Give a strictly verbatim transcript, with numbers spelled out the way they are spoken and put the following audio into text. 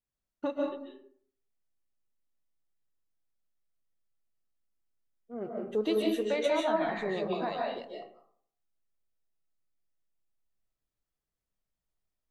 嗯，主题曲是悲伤的还是愉快一点的？